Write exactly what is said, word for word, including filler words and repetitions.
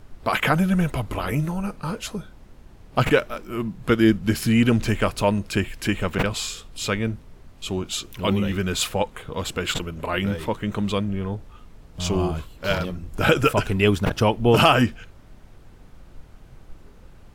But I can't remember Brian on it, actually. I get, but the, the three of them take a turn, take take a verse singing, so it's oh, uneven right. as fuck, especially when Brian right. fucking comes in, you know. So, oh, um, the, the, fucking nails in that chalkboard. Aye.